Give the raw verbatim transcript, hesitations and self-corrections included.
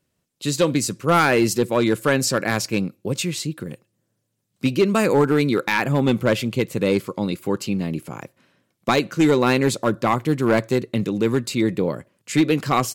Just don't be surprised if all your friends start asking, what's your secret? Begin by ordering your at-home impression kit today for only fourteen ninety-five dollars. Bite Clear aligners are doctor-directed and delivered to your door. Treatment costs